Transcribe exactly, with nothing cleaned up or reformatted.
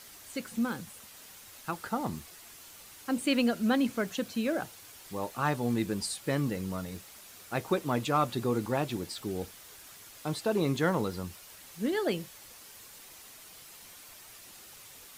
Six months. How come? I'm saving up money for a trip to Europe. Well, I've only been spending money. I quit my job to go to graduate school. I'm studying journalism. Really?